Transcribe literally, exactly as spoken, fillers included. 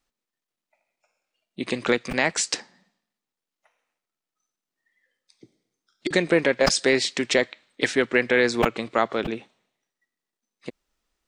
You can click next. You can print a test page to check if your printer is working properly.